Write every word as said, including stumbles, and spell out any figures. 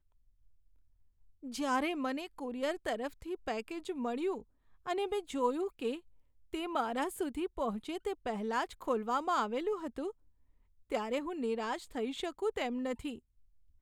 જ્યારે મને કુરિયર તરફથી પેકેજ મળ્યું અને મેં જોયું કે તે મારા સુધી પહોંચે તે પહેલાં જ ખોલવામાં આવેલું હતું, ત્યારે હું નિરાશ થઈ શકું તેમ નથી.